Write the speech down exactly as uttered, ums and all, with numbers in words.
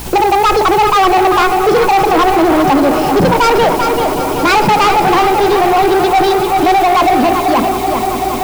लेकिन गंगा की अविरल आवागमन का किसी तरह से प्रभावित नहीं होनी चाहिए। इसी प्रकार से भारत सरकार के प्रधानमंत्री जी मनमोहन सिंह जी को भी मैंने गंगा जल भेंट किया।